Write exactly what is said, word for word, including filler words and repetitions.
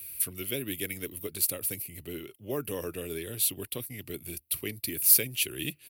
from the very beginning that we've got to start thinking about word order there. So we're talking about the twentieth century.